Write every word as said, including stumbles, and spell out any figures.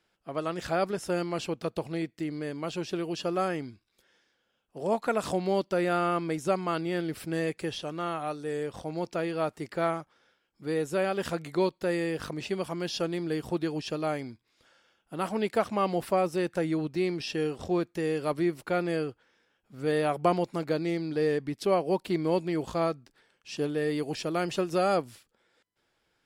אבל אני חייב לסיים משהו, אותה תוכנית עם משהו של ירושלים. רוק על החומות היה מיזם מעניין לפני כשנה על חומות העיר העתיקה, וזה היה לחגיגות חמישים וחמש שנים לאיחוד ירושלים. אנחנו ניקח מהמופע הזה את היהודים שערכו את רביב קנר ו-ארבע מאות נגנים לביצוע רוקי מאוד מיוחד של ירושלים של זהב.